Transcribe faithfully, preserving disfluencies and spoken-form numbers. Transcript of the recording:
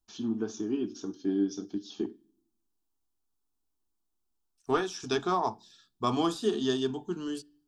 film ou de la série, et ça me fait, ça me fait kiffer. Ouais, je suis d'accord. Bah moi aussi, il y a, il y a beaucoup de musique.